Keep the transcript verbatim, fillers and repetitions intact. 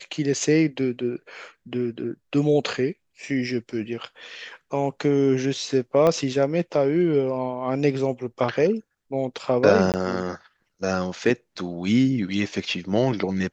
qu'il essaye de, de, de, de, de montrer, si je peux dire. Donc, euh, je sais pas si jamais tu as eu euh, un, un exemple pareil dans ton travail. Ben, ben, en fait, oui, oui, effectivement, j'en ai